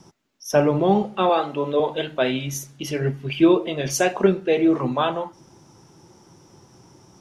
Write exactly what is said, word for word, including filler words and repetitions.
Salomón abandonó el país y se refugió en el Sacro Imperio Romano.